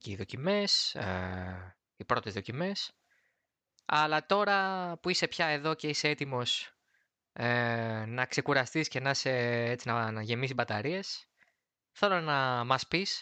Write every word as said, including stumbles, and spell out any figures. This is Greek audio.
και οι δοκιμές, ε, οι πρώτες δοκιμές. Αλλά τώρα που είσαι πια εδώ και είσαι έτοιμος ε, να ξεκουραστείς και να, σε, έτσι, να, να γεμίσει μπαταρίες, θέλω να μας πεις